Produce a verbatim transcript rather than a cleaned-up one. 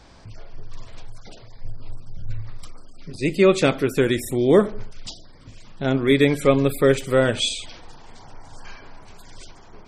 Ezekiel chapter thirty-four, and reading from the first verse.